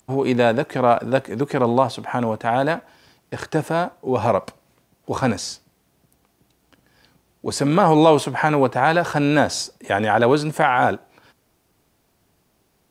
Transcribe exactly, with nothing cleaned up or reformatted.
هو إذا ذكر ذكر الله سبحانه وتعالى اختفى وهرب وخنس، وسماه الله سبحانه وتعالى خناس، يعني على وزن فعال.